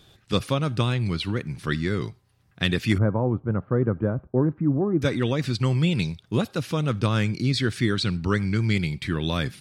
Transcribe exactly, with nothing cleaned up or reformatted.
The Fun of Dying was written for you. And if you have always been afraid of death, or if you worry that your life has no meaning, let The Fun of Dying ease your fears and bring new meaning to your life.